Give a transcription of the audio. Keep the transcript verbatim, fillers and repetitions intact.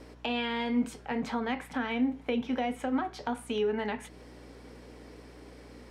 And until next time, thank you guys so much. I'll see you in the next